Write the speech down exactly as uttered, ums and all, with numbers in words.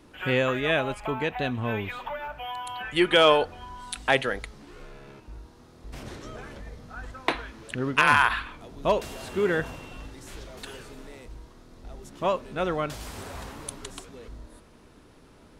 Hell yeah, let's go get them hoes. You go, I drink. Here we go. Ah. Oh, scooter. Oh, another one.